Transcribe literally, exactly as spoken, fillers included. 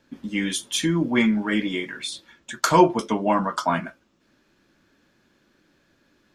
used two-wing radiators to cope with the warmer climate.